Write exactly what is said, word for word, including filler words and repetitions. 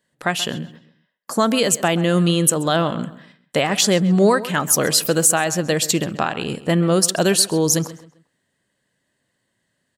depression. Columbia is by no means alone. They actually have more counselors for the size of their student body than most other schools, including